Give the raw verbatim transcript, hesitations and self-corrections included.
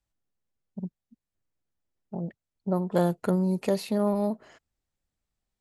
Ouais. Donc, la communication.